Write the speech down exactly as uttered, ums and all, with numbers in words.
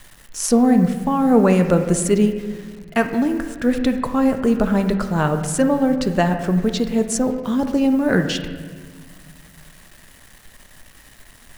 Soaring far away above the city, at length drifted quietly behind a cloud similar to that from which it had so oddly emerged.